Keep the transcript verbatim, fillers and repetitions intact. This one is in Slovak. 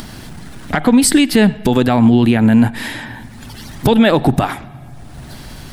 Ako myslíte? Povedal Mullianen. Poďme okupa.